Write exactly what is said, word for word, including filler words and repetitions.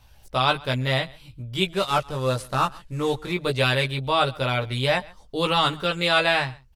रफ्तार कन्नै गिग अर्थव्यवस्था नौकरी बजारै गी ब्हाल करा 'रदी ऐ, ओह् र्‌हान करने आह्‌ला ऐ।